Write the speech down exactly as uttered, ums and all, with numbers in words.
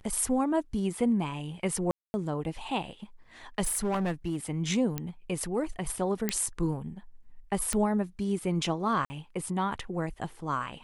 A swarm of bees in May is worth a load of hay. A swarm of bees in June is worth a silver spoon. A swarm of bees in July is not worth a fly.